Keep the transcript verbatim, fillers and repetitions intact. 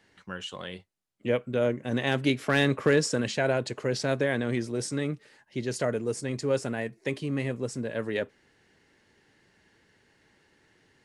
commercially. Yep, Doug, an AvGeek friend, Chris, and a shout out to Chris out there. I know he's listening. He just started listening to us, and I think he may have listened to every episode.